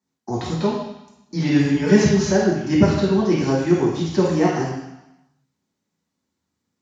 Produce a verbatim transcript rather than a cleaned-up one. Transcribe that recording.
Entre-temps, il est devenu responsable du département des gravures au Victoria and